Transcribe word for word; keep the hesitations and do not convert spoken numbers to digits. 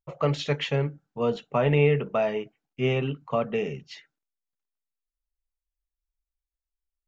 Construction was pioneered by A. L. Cordage.